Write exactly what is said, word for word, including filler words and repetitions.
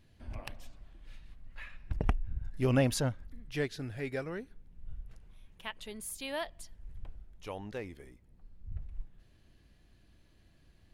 All right. Your name, sir? Jason Hay-Gallery. Catherine Stewart. John Davey.